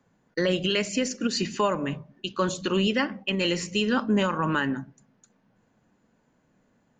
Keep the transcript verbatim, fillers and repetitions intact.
La iglesia es cruciforme y construida en el estilo neorromano.